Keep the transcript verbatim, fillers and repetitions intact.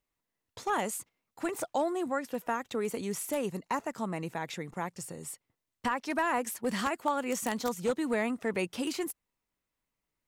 Plus, Quince only works with factories that use safe and ethical manufacturing practices. Pack your bags with high-quality essentials you'll be wearing for vacations